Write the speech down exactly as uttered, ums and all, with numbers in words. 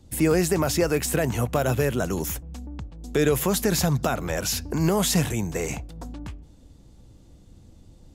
Es demasiado extraño para ver la luz, pero Foster and Partners no se rinde.